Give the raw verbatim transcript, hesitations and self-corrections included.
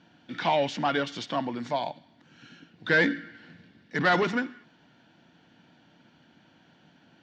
and cause somebody else to stumble and fall. Okay? Everybody with me?